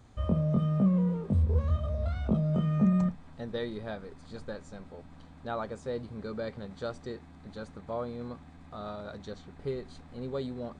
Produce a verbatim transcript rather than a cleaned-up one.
And there you have it. It's just that simple. Now, like I said, you can go back and adjust it, adjust the volume, uh, adjust your pitch, any way you want